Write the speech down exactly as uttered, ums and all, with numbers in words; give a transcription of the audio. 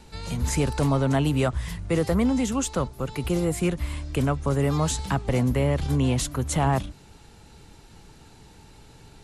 en cierto modo un alivio, pero también un disgusto, porque quiere decir que no podremos aprender ni escuchar